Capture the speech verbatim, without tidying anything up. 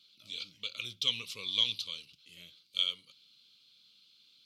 yeah, but and he's dominant for a long time. Yeah. Um,